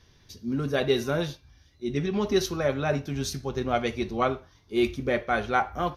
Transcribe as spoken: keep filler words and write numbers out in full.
Melodia des Anges. Et depuis monter sur live là, il toujours supporté nous avec étoile et qui ben page là en